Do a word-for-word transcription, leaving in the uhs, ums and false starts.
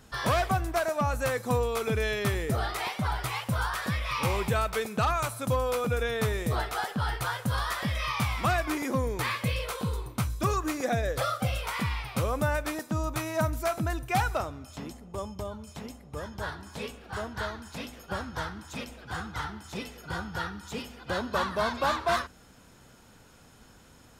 ओए बंद दरवाजे खोल रे, खोल रे, खोल रे, खोल रे। हो जा बिंदास बोल रे, बोल बोल बोल बोल बोल रे। मैं भी हूँ, मैं भी हूँ, तू भी है, तू भी है। ओ मैं भी तू भी, हम सब मिलके बम चिक बम बम चिक बम बम चिक बम बम चिक बम बम चिक बम बम चिक बम बम चिक बम बम बम बम बम।